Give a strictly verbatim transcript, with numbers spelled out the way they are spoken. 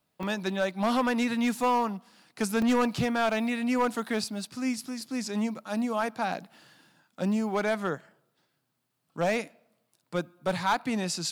Then you're like, Mom, I need a new phone because the new one came out. I need a new one for Christmas. Please, please, please. A new, a new iPad, a new whatever, right? But but happiness is